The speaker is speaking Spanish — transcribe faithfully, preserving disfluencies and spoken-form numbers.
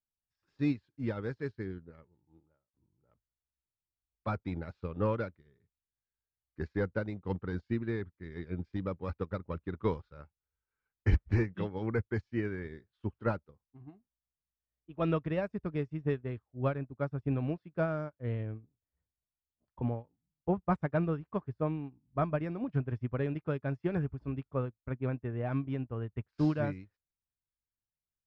Sí, y a veces eh, una, una, una pátina sonora que, que sea tan incomprensible que encima puedas tocar cualquier cosa. Este, como una especie de sustrato. Uh-huh. Y cuando creas esto que decís de, de jugar en tu casa haciendo música, eh, como vos vas sacando discos que son van variando mucho entre sí. Por ahí un disco de canciones, después un disco de, prácticamente de ambiente o de texturas. Sí.